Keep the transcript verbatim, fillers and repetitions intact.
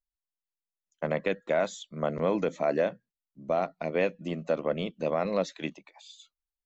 En aquest cas, Manuel de Falla va haver d'intervenir davant les crítiques.